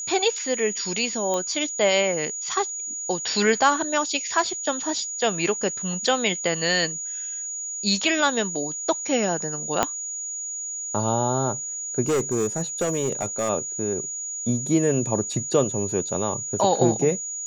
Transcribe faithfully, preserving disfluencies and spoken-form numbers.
테니스를 둘이서 칠 때, 사, 어, 둘 다 한 명씩 사십 점, 사십 점 이렇게 동점일 때는 이기려면 뭐 어떻게 해야 되는 거야? 아, 그게 그 사십 점이 아까 그 이기는 바로 직전 점수였잖아. 어, 그래서 어, 어. 그게